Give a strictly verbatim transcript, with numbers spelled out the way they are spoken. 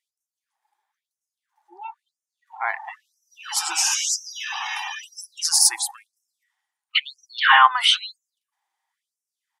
Alright. This is a, this is a safe spot. Tile machine.